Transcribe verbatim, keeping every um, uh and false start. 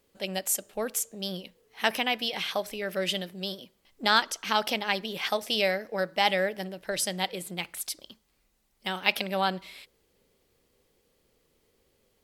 something that supports me. How can I be a healthier version of me? Not how can I be healthier or better than the person that is next to me. Now, I can go on